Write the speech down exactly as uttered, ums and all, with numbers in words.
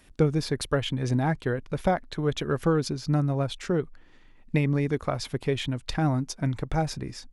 Though this expression is inaccurate, the fact to which it refers is nonetheless true, namely the classification of talents and capacities.